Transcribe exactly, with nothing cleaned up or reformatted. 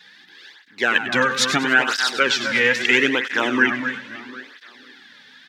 Got Dirks coming out as a special guest, Eddie Montgomery.